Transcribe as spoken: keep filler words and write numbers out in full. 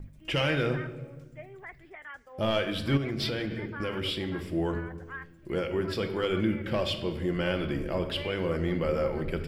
China uh, is doing something never seen before. It's like we're at a new cusp of humanity. I'll explain what I mean by that when we get to